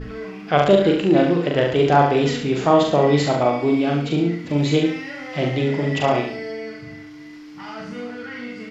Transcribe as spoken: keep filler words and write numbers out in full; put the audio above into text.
After taking a look at the database, we found stories about Owyang Chi, Tsung Yeh, and Lee Khoon Choy.